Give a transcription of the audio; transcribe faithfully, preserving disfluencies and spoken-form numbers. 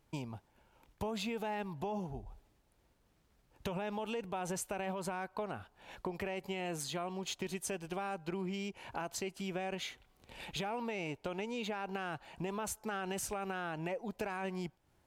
po živém Bohu. Tohle je modlitba ze Starého zákona, konkrétně z Žalmu čtyřicet dva, druhý a třetí verš. Žalmy, to není žádná nemastná, neslaná, neutrální